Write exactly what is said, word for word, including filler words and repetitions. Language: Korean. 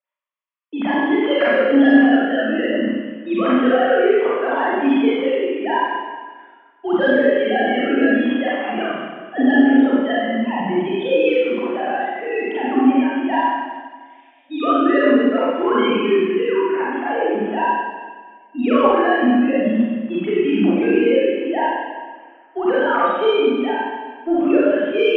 이상실세가 끝났다고 들으면 이번 주가 저희 속상한 일시의 때문입니다. 오전 열 시까지 훈련이 시작하며 남은 정자는 반드시 케이에프 고사마스크를 착용해야 합니다. 이번 훈련부터 보내기를 그대로 감사합니다. 이 온라인 훈련이 이틀 뒤 목요일에 열립니다. 오전 아홉 시입니다. 오후 여섯 시